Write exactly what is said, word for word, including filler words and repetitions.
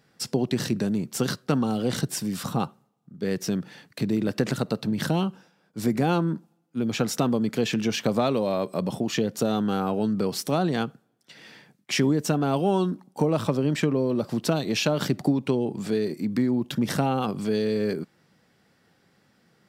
ספורט יחידני, צריך את המערכת סביבך בעצם, כדי לתת לך את התמיכה, וגם, למשל סתם במקרה של ג'וש קוואלו, הבחור שיצא מהארון באוסטרליה, כשהוא יצא מהארון, כל החברים שלו לקבוצה ישר חיבקו אותו, והביעו תמיכה, ו...